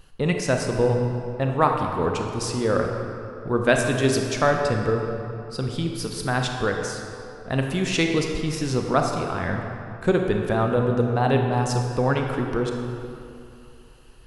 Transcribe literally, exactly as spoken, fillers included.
Inaccessible and rocky gorge of the Sierra, where vestiges of charred timber, some heaps of smashed bricks, and a few shapeless pieces of rusty iron could have been found under the matted mass of thorny creepers